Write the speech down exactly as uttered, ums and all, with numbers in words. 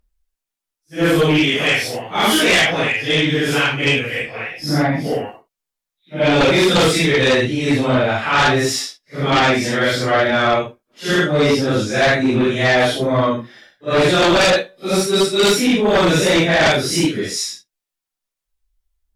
There's no immediate plans for him. I'm sure they have plans. Maybe they're just not main event plans right. for him. Now, look, it's no secret that he is one of the hottest commodities in wrestling right now. Triple H knows exactly what he has for him. But you know what? Let's, let's, let's keep on the same path of secrets.